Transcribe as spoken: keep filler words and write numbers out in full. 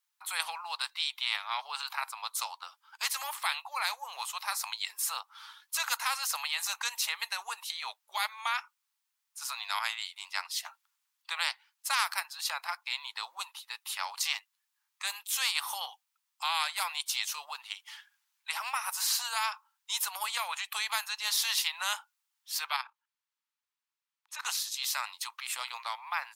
最后落的地点啊，或者是他怎么走的，诶，怎么反过来问我说他什么颜色？这个他是什么颜色跟前面的问题有关吗？这时候你脑海里一定这样想，对不对？乍看之下，他给你的问题的条件跟最后啊要你解出的问题两码子事啊，你怎么会要我去推办这件事情呢？是吧？这个实际上你就必须要用到慢